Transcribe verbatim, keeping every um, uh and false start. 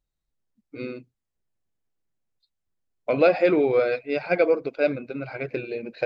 مم. والله حلو. هي حاجة برضو فاهم من ضمن الحاجات اللي